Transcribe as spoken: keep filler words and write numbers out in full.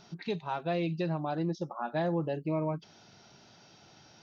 उठ के भागा, एक जन हमारे में से भागा है, वो डर के मारे वहां